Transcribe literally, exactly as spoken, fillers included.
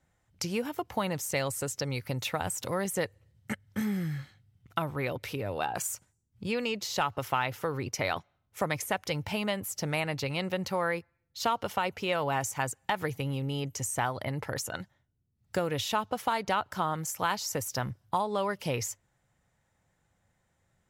Do you have a point of sale system you can trust, or is it a real P O S? You need Shopify for retail. From accepting payments to managing inventory, Shopify P O S has everything you need to sell in person. Go to shopify.com slash system, all lowercase.